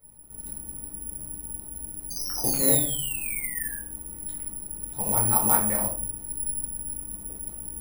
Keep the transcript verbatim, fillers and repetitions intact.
โอเคสองวันสามวันเดี๋ยว